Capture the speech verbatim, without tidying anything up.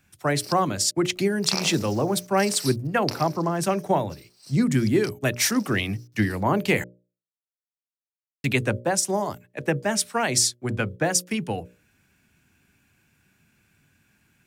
Price Promise, which guarantees you the lowest price with no compromise on quality. You do you. Let TruGreen do your lawn care. To get the best lawn at the best price with the best people.